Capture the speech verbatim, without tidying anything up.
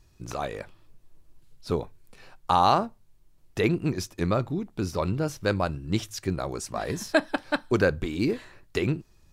sei. So. A. Denken ist immer gut, besonders wenn man nichts Genaues weiß. Oder B. Denken